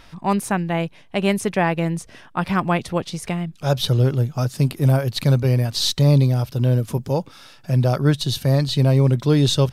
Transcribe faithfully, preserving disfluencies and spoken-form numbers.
on Sunday against the Dragons. I can't wait to watch this game. Absolutely. I think, you know, it's going to be an outstanding afternoon of football. And uh, Roosters fans, you know, you want to glue yourself